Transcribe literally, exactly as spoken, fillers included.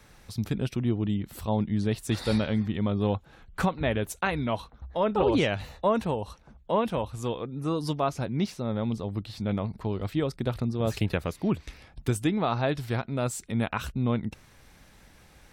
aus dem Fitnessstudio, wo die Frauen Ü sechzig dann da irgendwie immer so, kommt Mädels, einen noch und los oh yeah. und hoch. Und hoch. So, so, so war es halt nicht, sondern wir haben uns auch wirklich dann auch Choreografie ausgedacht und sowas. Das klingt ja fast gut. Das Ding war halt, wir hatten das in der achten, neunten